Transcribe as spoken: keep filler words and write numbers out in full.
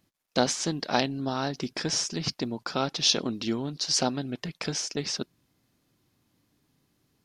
Das sind einmal die Christlich-Demokratische Union zusammen mit der Christlich-Sozialdemokratischen